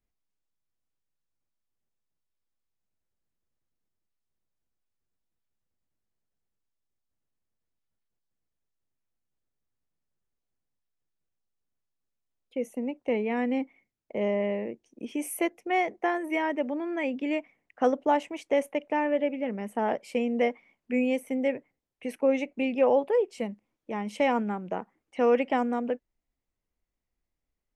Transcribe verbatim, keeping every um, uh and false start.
Kesinlikle yani e, hissetmeden ziyade bununla ilgili kalıplaşmış destekler verebilir. Mesela şeyinde bünyesinde psikolojik bilgi olduğu için yani şey anlamda teorik anlamda